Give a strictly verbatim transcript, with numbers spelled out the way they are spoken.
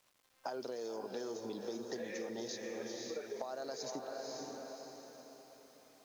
alrededor de dos mil veinte millones para las instituciones